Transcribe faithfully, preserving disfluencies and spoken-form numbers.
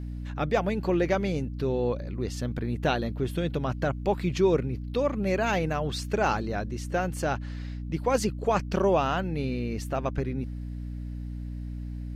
Abbiamo in collegamento, lui è sempre in Italia in questo momento, ma tra pochi giorni tornerà in Australia a distanza di quasi quattro anni, stava per iniziare